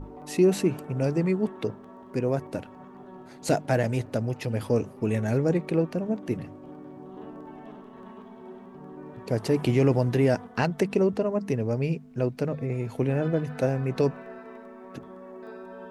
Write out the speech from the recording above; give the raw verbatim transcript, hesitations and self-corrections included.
sí o sí, y no es de mi gusto, pero va a estar. O sea, para mí está mucho mejor Julián Álvarez que Lautaro Martínez. ¿Cachai? Que yo lo pondría antes que Lautaro Martínez. Para mí, Lautaro, eh, Julián Álvarez está en mi top